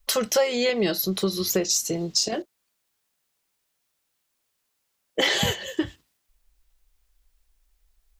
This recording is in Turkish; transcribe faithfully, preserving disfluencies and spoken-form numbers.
turtayı yiyemiyorsun tuzlu seçtiğin için.